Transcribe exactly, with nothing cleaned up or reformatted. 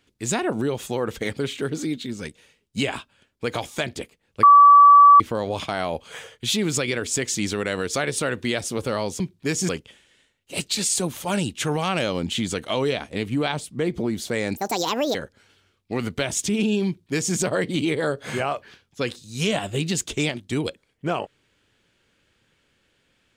is that a real Florida Panthers jersey? And she's like, yeah, like authentic. Like for a while. She was like in her sixties or whatever. So I just started BSing with her. I was like, this is like, it's just so funny. Toronto. And she's like, oh, yeah. And if you ask Maple Leafs fans, they'll tell you every year, we're the best team. This is our year. Yeah. It's like, yeah, they just can't do it. No.